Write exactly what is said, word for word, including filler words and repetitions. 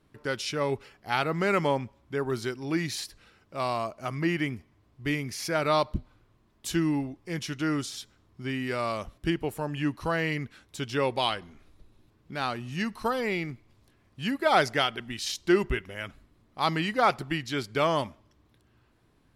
that show, at a minimum, there was at least uh, a meeting being set up to introduce the uh, people from Ukraine to Joe Biden. Now, Ukraine, you guys got to be stupid, man. I mean, you got to be just dumb.